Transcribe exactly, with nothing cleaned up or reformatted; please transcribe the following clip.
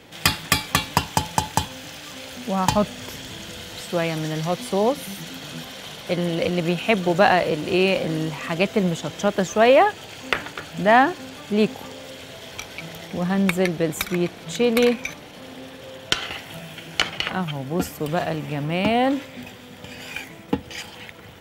وهحط شويه من الهوت صوص. اللي بيحبوا بقى الايه الحاجات المشطشطه شويه ده ليكو. وهنزل بالسويت تشيلي اهو. بصوا بقى الجمال.